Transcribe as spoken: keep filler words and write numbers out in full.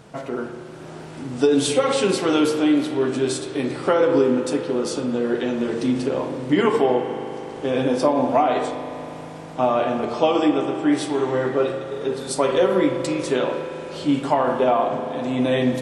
After the instructions for those things were just incredibly meticulous in their in their detail, beautiful in its own right, uh, and the clothing that the priests were to wear. But it's like every detail he carved out, and he named